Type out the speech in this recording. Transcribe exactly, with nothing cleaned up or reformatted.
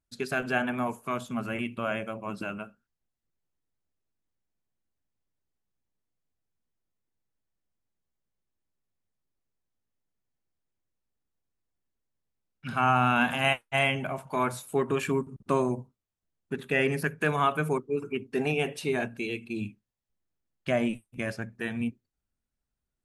उसके साथ जाने में ऑफ कोर्स मजा ही तो आएगा बहुत ज्यादा। हाँ, एंड ऑफ कोर्स फोटोशूट तो कुछ कह ही नहीं सकते, वहां पे फोटोज इतनी अच्छी आती है कि क्या ही कह सकते हैं।